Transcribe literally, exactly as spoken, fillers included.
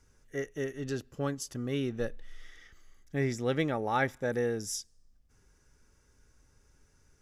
it, it, it just points to me that he's living a life that is